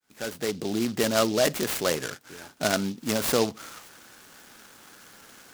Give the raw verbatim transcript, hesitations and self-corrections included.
because they believed in a legislator. Yeah. Um, you know, so